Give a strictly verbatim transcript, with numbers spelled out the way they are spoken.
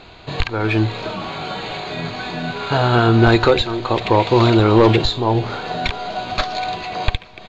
version. Um, the eye cuts aren't cut properly, they're a little bit small.